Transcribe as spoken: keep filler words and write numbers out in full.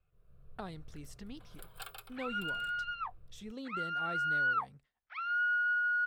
I am pleased to meet you. No, you aren't. She leaned in, eyes narrowing.